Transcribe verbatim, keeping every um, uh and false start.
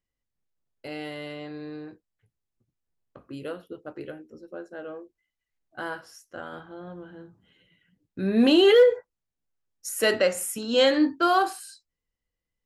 em, papiros, los papiros entonces pasaron hasta mil setecientos